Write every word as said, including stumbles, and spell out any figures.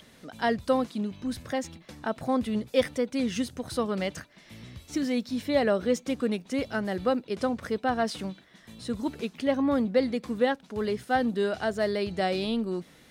haletant qui nous pousse presque à prendre une R T T juste pour s'en remettre. Si vous avez kiffé, alors restez connectés, un album est en préparation. Ce groupe est clairement une belle découverte pour les fans de As I Lay Dying ou